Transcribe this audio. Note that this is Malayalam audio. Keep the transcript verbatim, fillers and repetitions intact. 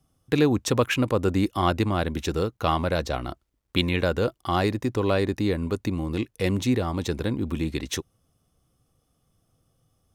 ട്ടിലെ ഉച്ചഭക്ഷണ പദ്ധതി ആദ്യം ആരംഭിച്ചത് കാമരാജാണ്, പിന്നീട് അത് ആയിരത്തി തൊള്ളായിരത്തി എൺപത്തിമൂന്നിൽ എം ജി രാമചന്ദ്രൻ വിപുലീകരിച്ചു.